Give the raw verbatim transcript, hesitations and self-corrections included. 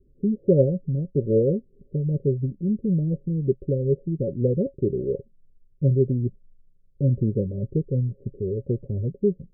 He saw not the war so much as the international diplomacy that led up to the war, under the anti-romantic and satirical comic vision.